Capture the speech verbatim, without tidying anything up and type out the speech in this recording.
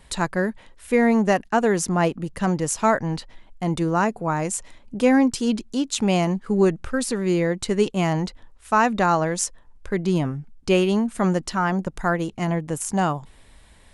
Tucker, fearing that others might become disheartened and do likewise, guaranteed each man who would persevere to the end five dollars per diem, dating from the time the party entered the snow.